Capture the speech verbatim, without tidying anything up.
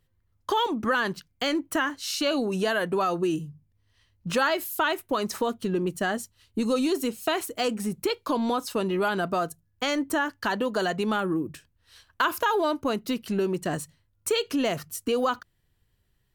come branch enter Shehu Yaradua way. Drive five point four kilometers. You go use the first exit, take comot from the roundabout, enter Kado Galadima Road. After one point three kilometers, take left, they walk